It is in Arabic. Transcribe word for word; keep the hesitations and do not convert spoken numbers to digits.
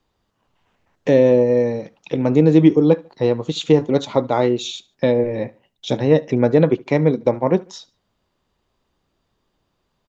آآ المدينة دي بيقول لك هي ما فيش فيها دلوقتي حد عايش، آآ عشان هي المدينة بالكامل اتدمّرت.